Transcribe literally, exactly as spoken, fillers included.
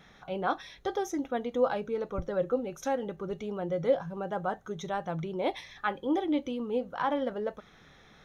ஏன்னா two thousand twenty two ஐபிஎல்லை பொறுத்த வரைக்கும் எக்ஸ்ட்ரா ரெண்டு புது டீம் வந்தது, அகமதாபாத், குஜராத் அப்படின்னு. அண்ட் இந்த ரெண்டு டீமுமே வேற லெவலில்